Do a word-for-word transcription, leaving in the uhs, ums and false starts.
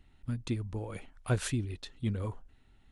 My dear boy, I feel it, you know.